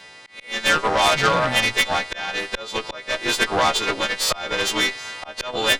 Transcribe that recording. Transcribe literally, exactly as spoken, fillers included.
in their garage or anything like that. It does look like that is the garage that it went inside, but as we uh, double in